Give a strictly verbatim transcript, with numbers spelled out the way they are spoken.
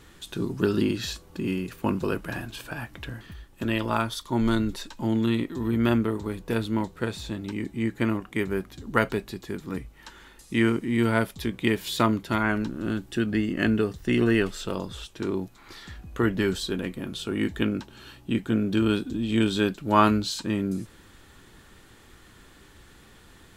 to release the Von Willebrand's factor. And a last comment, only remember with desmopressin, you, you cannot give it repetitively. You, you have to give some time uh, to the endothelial cells to produce it again. So you can, you can do use it once in